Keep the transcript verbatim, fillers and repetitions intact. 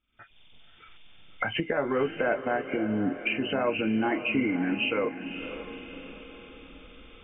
I think I wrote that back in two thousand nineteen, and so